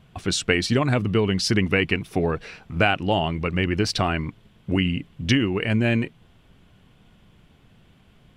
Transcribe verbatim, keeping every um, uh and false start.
office space. You don't have the building sitting vacant for that long, but maybe this time we do. And then